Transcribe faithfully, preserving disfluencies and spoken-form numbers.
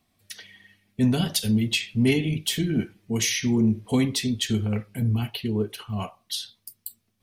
In that image, Mary too was shown pointing to her Immaculate Heart.